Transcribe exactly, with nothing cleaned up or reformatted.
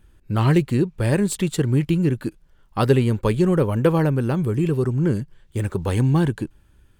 நாளைக்கு parents teacher meeting இருக்கு, அதுல என் பையனோட வண்டவாளமெல்லாம் வெளில வரும்னு எனக்கு பயமா இருக்கு.